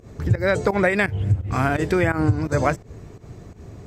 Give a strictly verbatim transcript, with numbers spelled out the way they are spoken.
Kita gantung tadi nah. Uh, itu yang saya